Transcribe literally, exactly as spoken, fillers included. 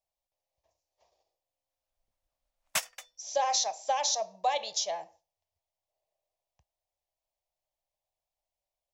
Саша, Саша Бабича.